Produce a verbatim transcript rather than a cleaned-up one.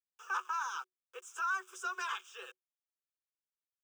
Haha! It's time for some action!